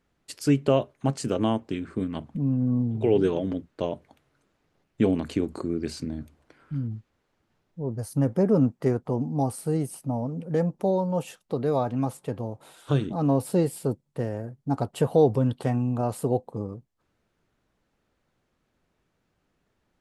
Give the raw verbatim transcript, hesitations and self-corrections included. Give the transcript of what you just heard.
落ち着いた街だなっていう風なとうころん。では思ったような記憶ですね。うん。そうですね。ベルンっていうと、もうスイスの連邦の首都ではありますけど、はい。あの、スイスって、なんか地方分権がすごく